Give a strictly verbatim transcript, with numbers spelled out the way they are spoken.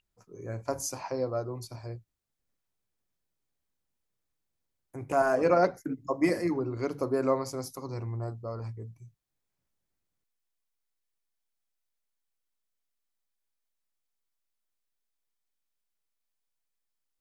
يعني فات صحية بقى دهون صحية. انت ايه رأيك في الطبيعي والغير طبيعي، اللي هو مثلا الناس تاخد هرمونات بقى والحاجات دي؟